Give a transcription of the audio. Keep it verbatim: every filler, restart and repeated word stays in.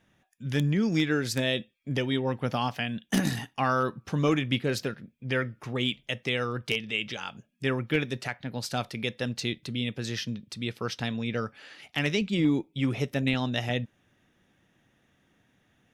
the new leaders that that we work with often are promoted because they're they're great at their day-to-day job. They were good at the technical stuff to get them to to be in a position to be a first-time leader. And I think you you hit the nail on the head.